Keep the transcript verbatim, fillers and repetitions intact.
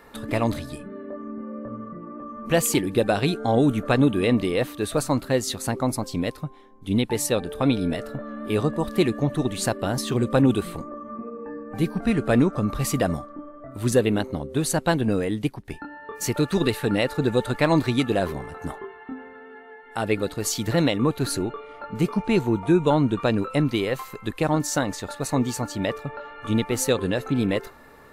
votre calendrier. Placez le gabarit en haut du panneau de M D F de soixante-treize sur cinquante centimètres d'une épaisseur de trois millimètres et reportez le contour du sapin sur le panneau de fond. Découpez le panneau comme précédemment. Vous avez maintenant deux sapins de Noël découpés. C'est au tour des fenêtres de votre calendrier de l'Avent maintenant. Avec votre scie Dremel Motosaw, découpez vos deux bandes de panneaux M D F de quarante-cinq sur soixante-dix centimètres d'une épaisseur de neuf millimètres